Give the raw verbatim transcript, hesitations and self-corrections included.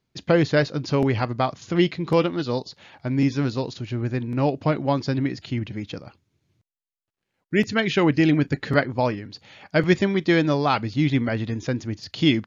this process until we have about three concordant results, and these are results which are within zero point one centimeters cubed of each other. We need to make sure we're dealing with the correct volumes. Everything we do in the lab is usually measured in centimeters cubed,